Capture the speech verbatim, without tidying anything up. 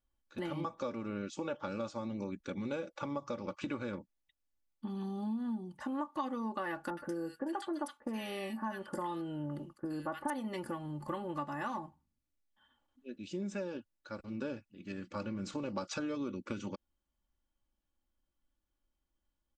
그 네. 탄막가루를 손에 발라서 하는 거기 때문에 탄막가루가 필요해요. 음, 탄막가루가 약간 그 끈적끈적해한 그런 그 마찰 있는 그런 그런 건가 봐요. 근데 그 흰색 가루인데 이게 바르면 손의 마찰력을 높여줘.